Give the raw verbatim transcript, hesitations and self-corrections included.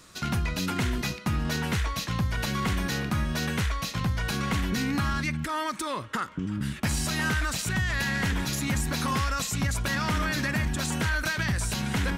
Nadie como tú, huh. Eso ya no sé si es mejor o si es peor o el derecho está al revés. De